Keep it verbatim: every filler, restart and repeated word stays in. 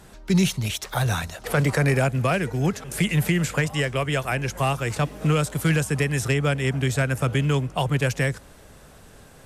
bin ich nicht alleine. Ich fand die Kandidaten beide gut. In Filmen sprechen die ja, glaube ich, auch eine Sprache. Ich habe nur das Gefühl, dass der Dennis Rebern eben durch seine Verbindung auch mit der stärkeren